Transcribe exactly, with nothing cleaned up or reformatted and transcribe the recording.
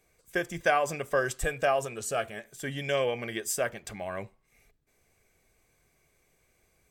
fifty thousand to first, ten thousand to second. So you know I'm going to get second tomorrow.